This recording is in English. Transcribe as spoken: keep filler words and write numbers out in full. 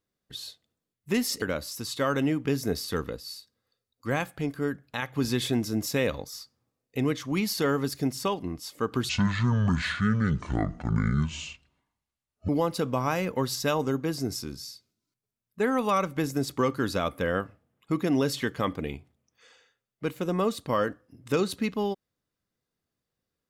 This led us to start a new business service, Graf Pinkert Acquisitions and Sales, in which we serve as consultants for precision machining companies who want to buy or sell their businesses. There are a lot of business brokers out there who can list your company, but for the most part, those people